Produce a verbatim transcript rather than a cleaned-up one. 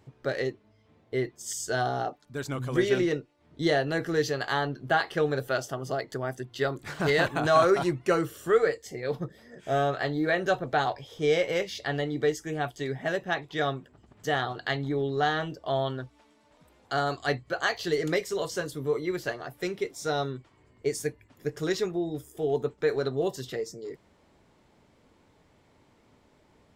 but it it's uh, there's no collision. Really an, yeah, no collision, and that killed me the first time. I was like, do I have to jump here? No, you go through it, Teal, um, and you end up about here-ish, and then you basically have to helipack jump down, and you'll land on. Um, I but actually it makes a lot of sense with what you were saying. I think it's um, it's the the collision wall for the bit where the water's chasing you.